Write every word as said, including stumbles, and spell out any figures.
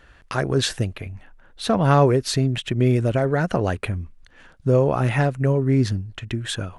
I was thinking, somehow it seems to me that I rather like him, though I have no reason to do so.